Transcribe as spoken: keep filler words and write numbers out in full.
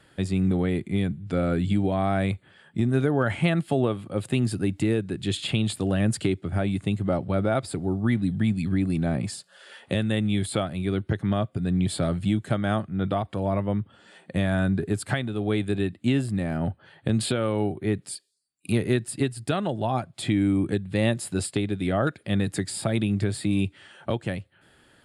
The way you know, the U I, you know, there were a handful of, of things that they did that just changed the landscape of how you think about web apps that were really, really, really nice. And then you saw Angular pick them up, and then you saw Vue come out and adopt a lot of them. And it's kind of the way that it is now. And so it's it's it's done a lot to advance the state of the art, and it's exciting to see, okay,